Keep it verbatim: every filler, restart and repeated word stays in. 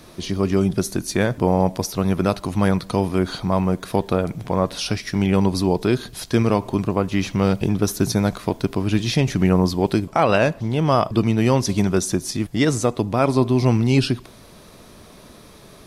jeśli chodzi o inwestycje, bo po stronie wydatków majątkowych mamy kwotę ponad sześć milionów złotych. W tym roku prowadziliśmy inwestycje na kwoty powyżej dziesięć milionów złotych, ale nie ma dominujących inwestycji. Jest za to bardzo dużo mniejszych